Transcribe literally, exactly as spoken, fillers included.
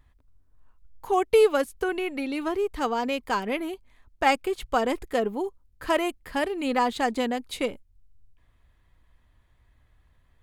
ખોટી વસ્તુની ડિલિવરી થવાને કારણે પેકેજ પરત કરવું ખરેખર નિરાશાજનક છે.